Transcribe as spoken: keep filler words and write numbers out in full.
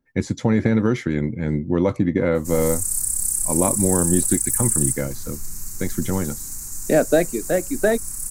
it's the twentieth anniversary, and, and we're lucky to have uh, a lot more music to come from you guys. So thanks for joining us. Yeah, thank you. Thank you. Thank you.